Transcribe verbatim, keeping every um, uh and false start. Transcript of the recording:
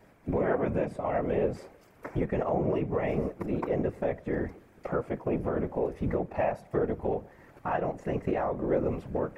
wherever this arm is, you can only bring the end effector perfectly vertical. If you go past vertical, I don't think the algorithms work